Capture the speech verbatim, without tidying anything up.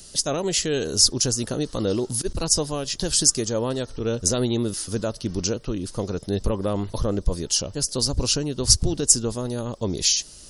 Staramy się z uczestnikami panelu wypracować te wszystkie działania, które zamienimy w wydatki budżetu i w konkretny program ochrony powietrza. Jest to zaproszenie do współdecydowania o mieście.